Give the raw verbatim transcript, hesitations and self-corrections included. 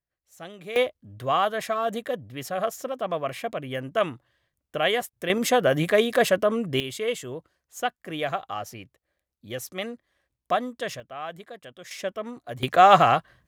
सङ्घे द्वादशाधिकद्विसहस्रतमवर्षपर्यन्तं त्रयस्त्रिंशदधिकैकशतं देशेषु सक्रियः आसीत्, यस्मिन् पञ्चशताधिकचतुश्शतम् अधिकाः